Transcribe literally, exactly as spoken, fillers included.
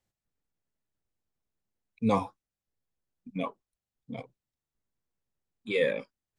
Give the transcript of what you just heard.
No, no, no. Yeah.